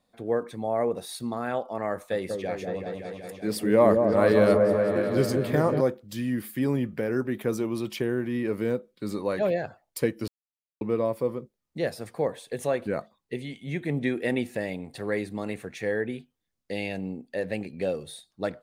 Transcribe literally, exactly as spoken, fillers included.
to work tomorrow with a smile on our face, Joshua. Yes, we are. I, uh, does it count? Like, do you feel any better because it was a charity event? Is it like, oh, yeah, take this a little bit off of it? Yes, of course. It's like, yeah, if you, you can do anything to raise money for charity, and I think it goes. Like,